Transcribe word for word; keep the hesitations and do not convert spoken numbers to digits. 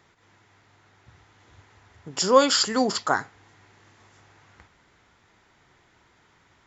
джой шлюшка